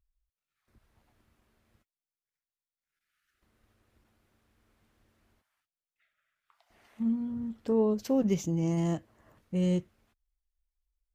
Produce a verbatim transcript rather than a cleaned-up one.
うーんと、そうですね。えーっ